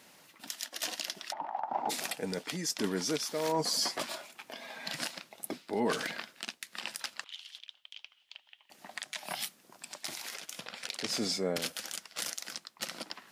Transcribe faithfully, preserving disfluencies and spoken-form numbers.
And the piece de resistance, the board. This is uh,